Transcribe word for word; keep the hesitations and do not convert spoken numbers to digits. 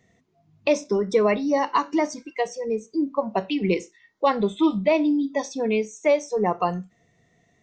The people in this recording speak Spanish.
Esto llevaría a clasificaciones incompatibles cuando sus delimitaciones se solapan.